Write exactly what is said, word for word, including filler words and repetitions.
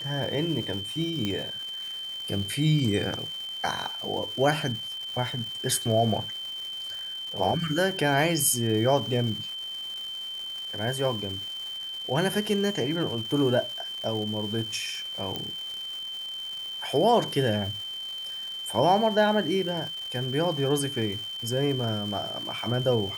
ان كان في كان في آه، واحد واحد اسمه عمر. اه. وعمر ده كان عايز يقعد جنبي، كان عايز يقعد جنبي. وانا فاكر ان انا تقريبا قلت له لا، او ما رضيتش، او حوار كده يعني. فهو عمر ده عمل ايه بقى؟ كان بيقعد يرازي فيا زي ما ما ما حماده